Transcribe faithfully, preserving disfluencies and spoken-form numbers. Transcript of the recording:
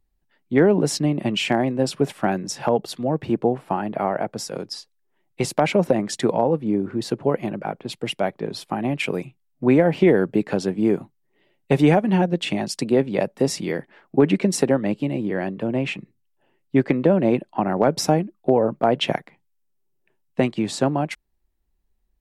Your listening and sharing this with friends helps more people find our episodes. A special thanks to all of you who support Anabaptist Perspectives financially. We are here because of you. If you haven't had the chance to give yet this year, would you consider making a year-end donation? You can donate on our website or by check. Thank you so much.